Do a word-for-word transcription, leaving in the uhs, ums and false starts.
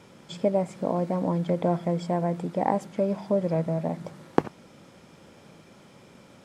مشکل است که آدم آنجا داخل شود دیگر اسب جای خود را دارد.